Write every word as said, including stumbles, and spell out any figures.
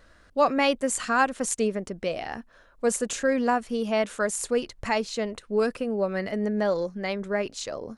What made this hard for Stephen to bear was the true love he had for a sweet, patient, working woman in the mill named Rachel.